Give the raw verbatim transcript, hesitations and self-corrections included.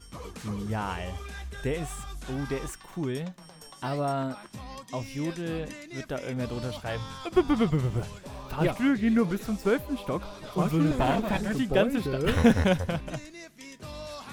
Genial. Der ist, oh, der ist cool, aber auf Jodel wird da irgendwer drunter schreiben. Fahrstühle gehen nur bis zum zwölften Stock und so eine Bahn fährt durch die ganze Stadt.